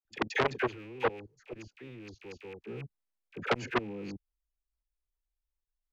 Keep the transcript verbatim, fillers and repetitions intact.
to change his rule, so to speak, was open. The country was